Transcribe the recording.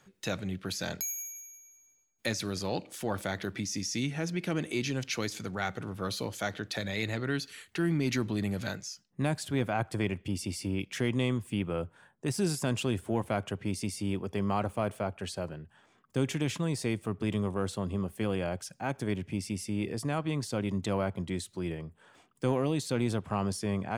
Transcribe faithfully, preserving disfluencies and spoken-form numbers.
seventy percent. As a result, four factor P C C has become an agent of choice for the rapid reversal of factor ten A inhibitors during major bleeding events. Next, we have activated P C C, trade name F I B A. This is essentially four factor P C C with a modified factor seven. Though traditionally safe for bleeding reversal in hemophiliacs, activated P C C is now being studied in D O A C-induced bleeding. Though early studies are promising,